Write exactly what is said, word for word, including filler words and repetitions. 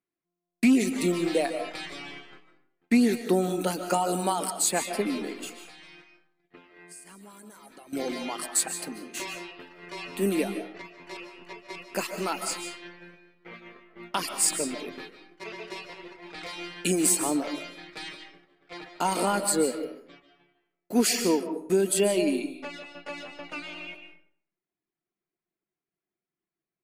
Bir dində, bir donda qalmaq çətinmiş. Zamanı adam olmaq çətinmiş. Dünya qapını aç, aç çıxın dedi. İnsanı, ağacı, quşu, böceği,